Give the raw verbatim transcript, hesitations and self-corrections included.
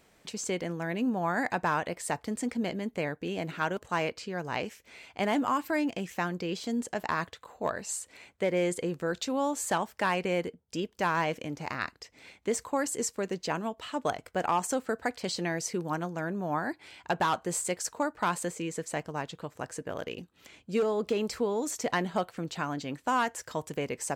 interested in learning more about acceptance and commitment therapy and how to apply it to your life. And I'm offering a Foundations of ACT course that is a virtual, self-guided deep dive into ACT. This course is for the general public, but also for practitioners who want to learn more about the six core processes of psychological flexibility. You'll gain tools to unhook from challenging thoughts, cultivate acceptance